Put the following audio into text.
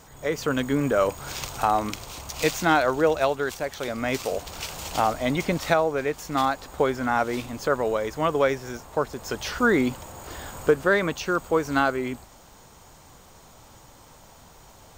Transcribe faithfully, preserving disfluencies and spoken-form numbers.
Acer negundo. Um, it's not a real elder, it's actually a maple. Um, and you can tell that it's not poison ivy in several ways. One of the ways is, of course, it's a tree, but very mature poison ivy